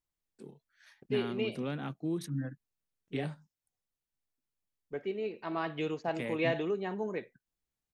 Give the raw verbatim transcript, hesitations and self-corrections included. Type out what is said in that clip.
Tuh. Nah, ini, kebetulan aku sebenarnya ya. Berarti ini sama jurusan okay. kuliah dulu nyambung, Rip?